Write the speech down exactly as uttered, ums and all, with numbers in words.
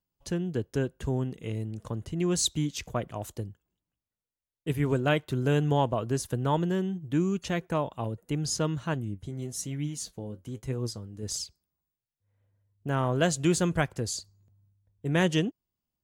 the third tone in continuous speech quite often. If you would like to learn more about this phenomenon, do check out our Dim Sum Hanyu Pinyin series for details on this. Now let's do some practice. Imagine